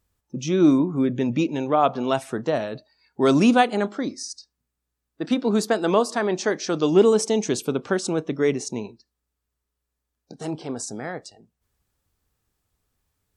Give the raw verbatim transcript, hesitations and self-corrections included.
the Jew who had been beaten and robbed and left for dead, were a Levite and a priest. The people who spent the most time in church showed the littlest interest for the person with the greatest need. But then came a Samaritan.